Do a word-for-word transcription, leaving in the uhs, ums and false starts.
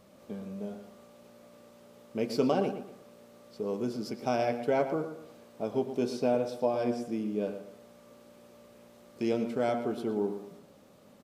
and uh, make some money. So this is a kayak trapper. I hope this satisfies the, uh, the young trappers who were